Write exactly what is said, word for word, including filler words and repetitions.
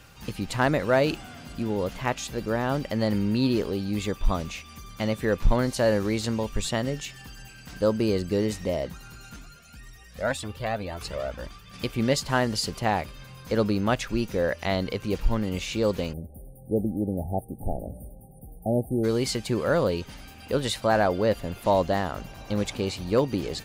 If you time it right, you will attach to the ground and then immediately use your punch. And if your opponent's at a reasonable percentage, they'll be as good as dead. There are some caveats, however. If you mistime this attack, it'll be much weaker, and if the opponent is shielding, you'll be eating a hefty penalty. And if you release it too early, you'll just flat out whiff and fall down, in which case you'll be as